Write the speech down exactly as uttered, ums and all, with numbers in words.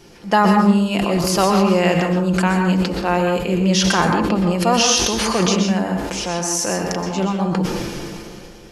dawni ojcowie dominikanie tutaj mieszkali, ponieważ tu wchodzimy przez tą zieloną budowę.